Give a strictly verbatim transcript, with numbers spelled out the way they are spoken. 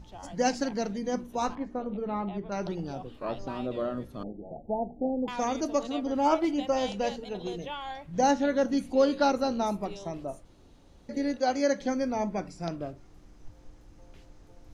दहशतगर्दी ने पाकिस्तान को बदनाम किया दुनिया ते पाकिस्तान दा बड़ा नुकसान किया पाकिस्तान नुकसान ते पाकिस्तान बदनाम भी किया इस दहशतगर्दी ने दहशतगर्दी कोई करदा नाम पाकिस्तान दा जेह्ड़ी दाड़ियां रखियां उंदे नाम पाकिस्तान दा